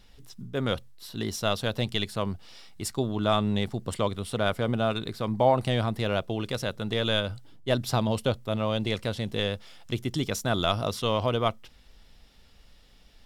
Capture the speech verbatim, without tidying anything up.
bemött, Lisa. Så jag tänker liksom i skolan, i fotbollslaget och sådär. För jag menar, liksom, barn kan ju hantera det här på olika sätt. En del är hjälpsamma och stöttande och en del kanske inte är riktigt lika snälla. Alltså har det varit